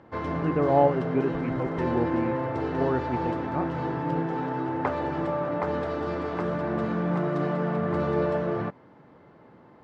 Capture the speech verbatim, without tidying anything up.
Hopefully they're all as good as we hope they will be, or if we think they're not.